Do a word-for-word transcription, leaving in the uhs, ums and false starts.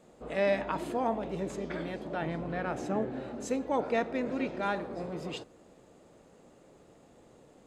é, a forma de recebimento da remuneração sem qualquer penduricalho, como existe